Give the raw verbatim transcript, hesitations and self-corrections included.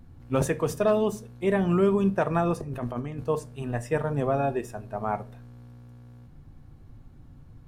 Los secuestrados eran luego internados en campamentos en la Sierra Nevada de Santa Marta.